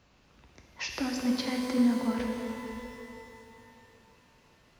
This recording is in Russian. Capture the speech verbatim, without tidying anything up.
что означает имя гор